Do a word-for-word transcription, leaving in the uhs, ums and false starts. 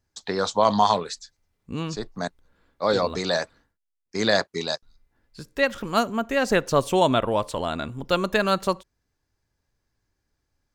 jos vaan mahdollista. Mm. Sitten me, oi joo, bileet, bileet, bileet. Siis tiedätkö, mä, mä tiesin, että sä oot suomenruotsalainen, mutta en mä tiennyt, että sä oot